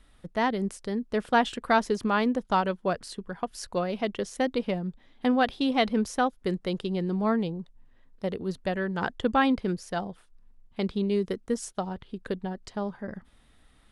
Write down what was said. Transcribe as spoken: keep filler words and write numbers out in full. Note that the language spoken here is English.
At that instant there flashed across his mind the thought of what Serpuhovskoy had just said to him, and what he had himself been thinking in the morning, that it was better not to bind himself, and he knew that this thought he could not tell her.